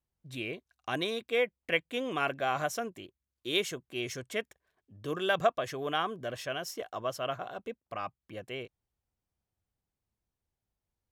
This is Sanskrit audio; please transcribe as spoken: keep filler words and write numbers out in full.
ये अनेके ट्रेक्किङ्ग् मार्गाः सन्ति, येषु केषुचित् दुर्लभपशूनां दर्शनस्य अवसरः अपि प्राप्यते।